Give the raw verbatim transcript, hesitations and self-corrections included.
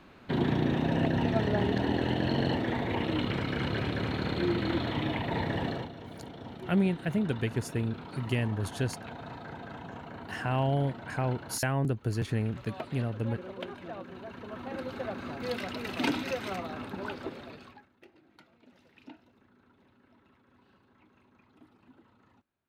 I mean, I think the biggest thing again was just how how sound the positioning, the you know the ma-